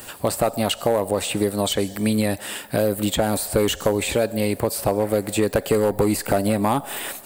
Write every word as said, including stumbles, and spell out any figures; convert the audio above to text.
ostatnia szkoła właściwie w naszej gminie, wliczając tutaj szkoły średnie i podstawowe, gdzie takiego boiska nie ma.